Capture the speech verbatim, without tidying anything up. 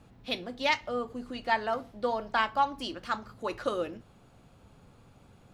เห็นเมื่อกี้เออคุยคุยกันแล้วโดนตากล้องจีบแล้วทำขวยเขิน